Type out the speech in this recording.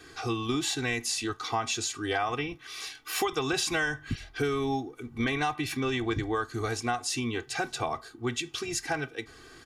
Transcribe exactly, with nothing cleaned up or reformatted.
hallucinates your conscious reality. For the listener who may not be familiar with your work, who has not seen your TED Talk, would you please kind of